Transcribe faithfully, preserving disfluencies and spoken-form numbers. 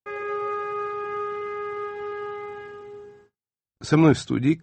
Со мной в студии